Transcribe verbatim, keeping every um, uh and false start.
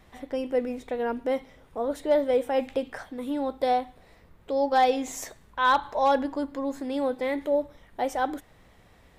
कहीं पर भी इंस्टाग्राम पे और उसके पास वेरीफाइड टिक नहीं होता है तो गाइस आप और भी कोई प्रूफ नहीं होते हैं तो गाइस आप